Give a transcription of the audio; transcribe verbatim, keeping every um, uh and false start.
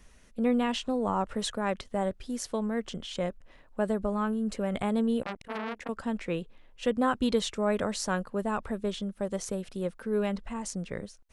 International law prescribed that a peaceful merchant ship, whether belonging to an enemy or to a neutral country, should not be destroyed or sunk without provision for the safety of crew and passengers.